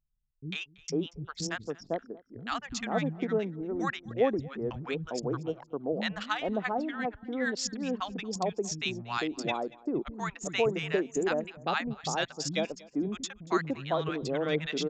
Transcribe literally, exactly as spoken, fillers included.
eighteen percent this year. Now they're tutoring nearly forty kids with a waitlist for more. And the high-impact tutoring appears to be helping students statewide, too. According to state data, seventy-five percent of students who took part in the Illinois Tutoring Initiative